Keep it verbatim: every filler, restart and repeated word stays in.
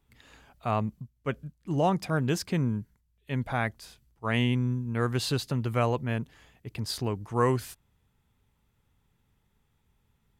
Um, but long term, this can impact brain, nervous system development. It can slow growth.